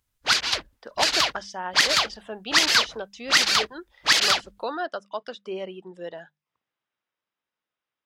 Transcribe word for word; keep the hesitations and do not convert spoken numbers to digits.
De otterpassage is in ferbinding tusken natuergebieten en moat foarkomme dat otters dearriden wurde.